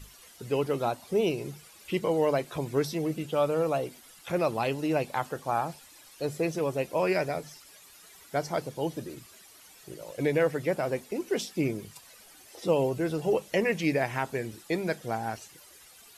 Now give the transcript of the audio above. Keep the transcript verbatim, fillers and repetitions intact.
the dojo got clean, people were like conversing with each other, like kind of lively, like after class. And Sensei was like, oh yeah, that's that's how it's supposed to be, you know. And they never forget that. I was like, interesting. So there's a whole energy that happens in the class